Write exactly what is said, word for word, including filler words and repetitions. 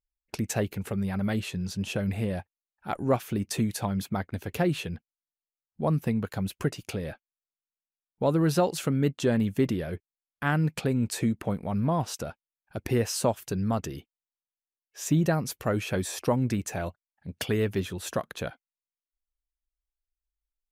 taken from the animations and shown here at roughly two times magnification, one thing becomes pretty clear. While the results from Midjourney Video and Kling two point one Master appear soft and muddy, Seedance Pro shows strong detail and clear visual structure.